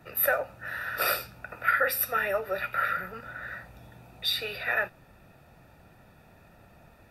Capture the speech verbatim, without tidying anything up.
So, her smile lit up her room. She had